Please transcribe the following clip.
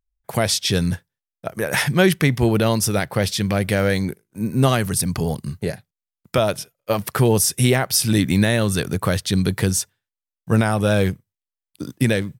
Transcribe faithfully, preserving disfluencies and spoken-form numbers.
question, most people would answer that question by going, neither is important. Yeah. But of course, he absolutely nails it with the question, because Ronaldo, you know,